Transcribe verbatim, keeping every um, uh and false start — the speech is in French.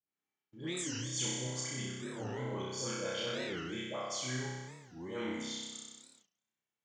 L'expédition conscrit le plus grand nombre de soldats jamais envoyés par Suhr ou Urumqi.